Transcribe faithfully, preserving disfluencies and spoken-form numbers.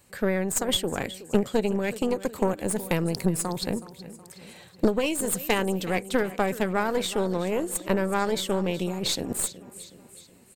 career in social work, including working at the court as a family consultant. Louise is a founding director of both O'Reilly Shaw Lawyers and O'Reilly Shaw Mediations.